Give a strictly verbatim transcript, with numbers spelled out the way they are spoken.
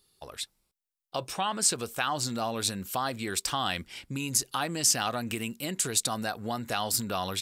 dollars. A promise of one thousand dollars in five years' time means I miss out on getting interest on that one thousand dollars